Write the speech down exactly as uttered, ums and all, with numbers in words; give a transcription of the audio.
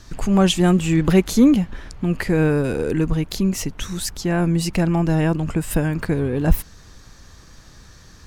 Du coup, moi, je viens du breaking. Donc, euh, le breaking, c'est tout ce qu'il y a musicalement derrière, donc le funk, euh, la